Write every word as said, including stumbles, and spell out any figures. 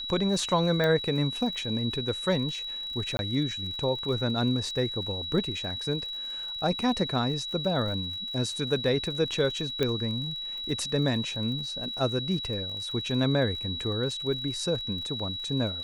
putting a strong American inflection into the French, which I usually talked with an unmistakable British accent, I catechized the Baron as to the date of the church's building, its dimensions, and other details which an American tourist would be certain to want to know.